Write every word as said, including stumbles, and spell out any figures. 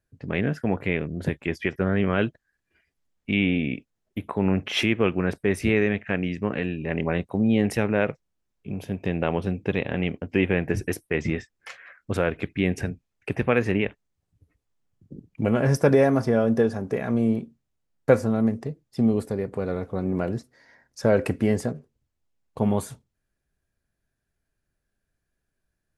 ¿Te imaginas? Como que, no sé, que despierta un animal y, y con un chip o alguna especie de mecanismo, el animal comience a hablar y nos entendamos entre, anim- entre diferentes especies o saber qué piensan. ¿Qué te parecería? Bueno, eso estaría demasiado interesante. A mí, personalmente, sí me gustaría poder hablar con animales, saber qué piensan, cómo, s-